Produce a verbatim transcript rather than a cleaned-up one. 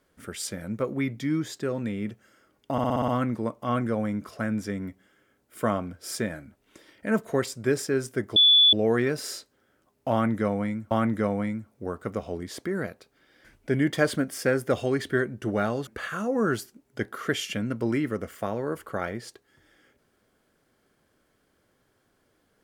for sin, but we do still need on, ongoing cleansing from sin. And of course, this is the glorious, ongoing, ongoing work of the Holy Spirit. The New Testament says the Holy Spirit dwells, powers the Christian, the believer, the follower of Christ,